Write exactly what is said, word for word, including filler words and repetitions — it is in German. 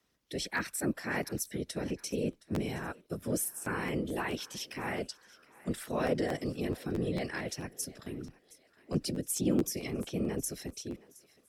durch Achtsamkeit und Spiritualität mehr Bewusstsein, Leichtigkeit und Freude in ihren Familienalltag zu bringen und die Beziehung zu ihren Kindern zu vertiefen.